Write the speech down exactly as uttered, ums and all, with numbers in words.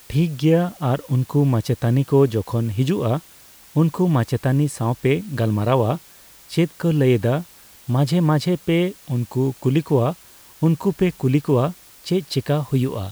ᱴᱷᱤᱠᱜᱮᱭᱟ ᱟᱨ ᱩᱱᱠᱩ ᱢᱟᱪᱮᱛᱟᱱᱤ ᱠᱚ ᱡᱚᱠᱷᱚᱱ ᱦᱤᱡᱩᱜᱼᱟ ᱩᱱᱠᱩ ᱢᱟᱪᱮᱛᱟᱱᱤ ᱥᱟᱣᱯᱮ ᱜᱟᱞᱢᱟᱨᱟᱣᱟ ᱪᱮᱫ ᱠᱚ ᱞᱟᱹᱭᱮᱫᱟ ᱢᱟᱡᱷᱮ ᱢᱟᱡᱷᱮ ᱯᱮ ᱩᱱᱠᱩ ᱠᱩᱞᱤ ᱠᱚᱣᱟ ᱩᱱᱠᱩ ᱯᱮ ᱠᱩᱞᱤ ᱠᱚᱣᱟ ᱪᱮᱫ ᱪᱮᱠᱟ ᱦᱩᱭᱩᱜᱼᱟ